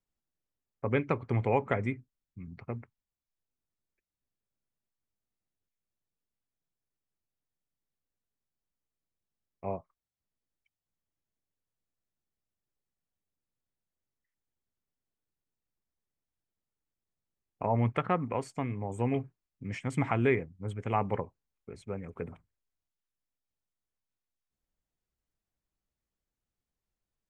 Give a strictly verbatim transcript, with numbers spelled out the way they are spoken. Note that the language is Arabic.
طب انت كنت متوقع دي من المنتخب؟ اه. هو منتخب اصلا معظمه مش ناس محليه، ناس بتلعب بره في اسبانيا وكده.